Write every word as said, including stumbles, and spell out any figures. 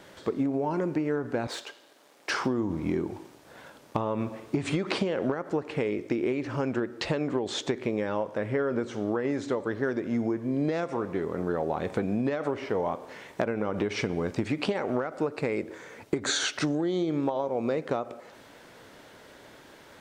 but you want to be your best true you. Um, if you can't replicate the eight hundred tendrils sticking out, the hair that's raised over here that you would never do in real life and never show up at an audition with, if you can't replicate extreme model makeup,